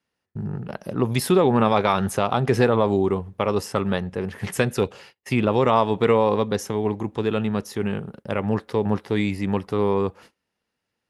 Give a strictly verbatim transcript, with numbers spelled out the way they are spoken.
Mm, eh, L'ho vissuta come una vacanza, anche se era lavoro, paradossalmente, perché nel senso, sì, lavoravo, però vabbè, stavo col gruppo dell'animazione, era molto, molto easy, molto...